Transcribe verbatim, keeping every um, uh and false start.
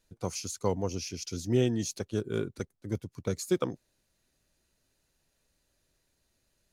to wszystko może się jeszcze zmienić, takie, e, tak, tego typu teksty. Tam